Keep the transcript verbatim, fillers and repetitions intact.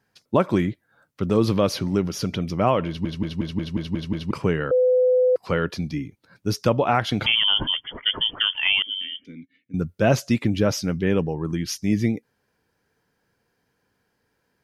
Luckily, for those of us who live with symptoms of allergies, whiz, whiz, whiz, whiz, whiz, whiz, whiz, Claire, Claritin D. This double action in the best decongestant available relieves sneezing